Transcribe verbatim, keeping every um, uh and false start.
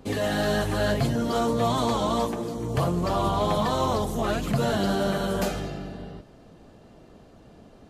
ilaha illallah wallahu akbar.